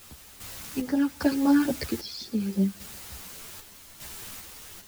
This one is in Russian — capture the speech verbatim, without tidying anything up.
Игра в кальмара, третья серия.